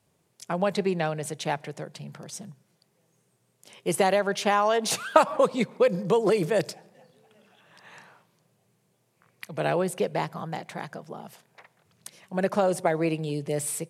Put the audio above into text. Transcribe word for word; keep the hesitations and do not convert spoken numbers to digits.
I want to be known as a chapter thirteen person. Is that ever challenged? Oh, you wouldn't believe it. But I always get back on that track of love. I'm going to close by reading you this